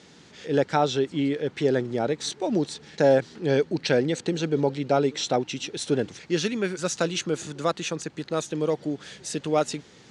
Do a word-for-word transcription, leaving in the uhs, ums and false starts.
lekarzy i pielęgniarek wspomóc te uczelnie w tym, żeby mogli dalej kształcić studentów. Jeżeli my zastaliśmy w dwa tysiące piętnastym roku sytuację,